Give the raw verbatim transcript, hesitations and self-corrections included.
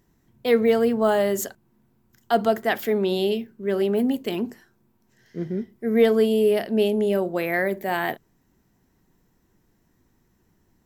It really was a book that for me really made me think, mm-hmm. really made me aware that